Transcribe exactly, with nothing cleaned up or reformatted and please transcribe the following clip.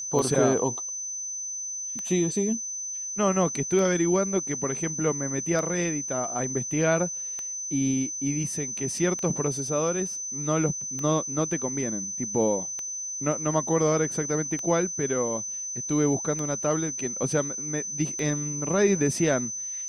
O Porque, sea, o- sigue, sigue. no, no, que estuve averiguando que, por ejemplo, me metí a Reddit a, a investigar y, y dicen que ciertos procesadores no, los, no, no te convienen. Tipo, no, no me acuerdo ahora exactamente cuál, pero estuve buscando una tablet que, o sea, me- me di- en Reddit decían,